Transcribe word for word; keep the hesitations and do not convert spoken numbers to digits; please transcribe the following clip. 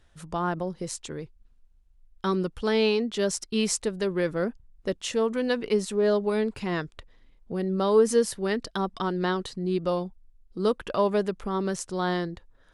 of Bible history. On the plain just east of the river, the children of Israel were encamped when Moses went up on Mount Nebo, looked over the promised land,